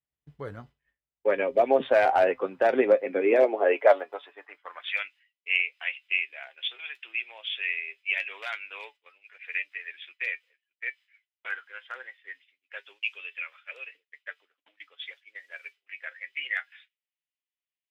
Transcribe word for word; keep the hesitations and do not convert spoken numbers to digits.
Bueno. Bueno, vamos a, a contarle, en realidad vamos a dedicarle entonces esta información eh, a Estela. Nosotros estuvimos eh, dialogando con un referente del SUTEP. El SUTEP, para los que no saben, es el Sindicato Único de Trabajadores de Espectáculos Públicos y Afines de la República Argentina.